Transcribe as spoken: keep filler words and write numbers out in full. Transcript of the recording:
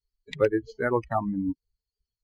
but it's that'll come in